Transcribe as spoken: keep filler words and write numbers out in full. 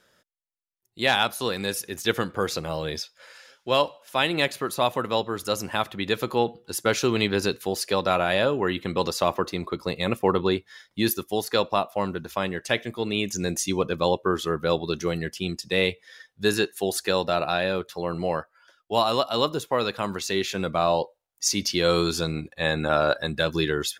Yeah, absolutely. And this, it's different personalities. Well, finding expert software developers doesn't have to be difficult, especially when you visit fullscale dot io, where you can build a software team quickly and affordably. Use the Fullscale platform to define your technical needs and then see what developers are available to join your team today. Visit fullscale dot io to learn more. Well, I, lo- I love this part of the conversation about C T Os and and uh, and dev leaders.